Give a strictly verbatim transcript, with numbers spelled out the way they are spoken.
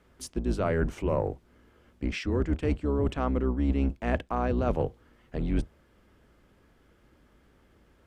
the desired flow. Be sure to take your otometer reading at eye level and use